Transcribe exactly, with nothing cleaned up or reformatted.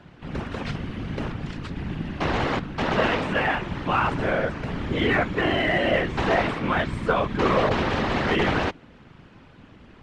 Six bastard! Yippee! Six months so cool!